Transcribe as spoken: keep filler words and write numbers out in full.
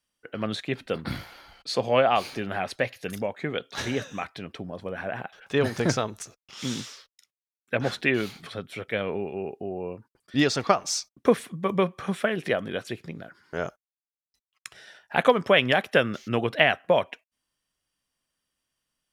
manuskripten så har jag alltid den här aspekten i bakhuvudet. Vet Martin och Thomas vad det här är? Det är otänksamt. Mm. Jag måste ju försöka och, och, och... ge oss en chans. Puff, puffa lite grann i rätt riktning där. Ja. Här kommer poängjakten, något ätbart.